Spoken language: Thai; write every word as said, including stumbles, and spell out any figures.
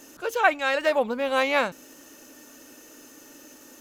ก็ใช่ไงแล้วใจผมทำยังไงอะ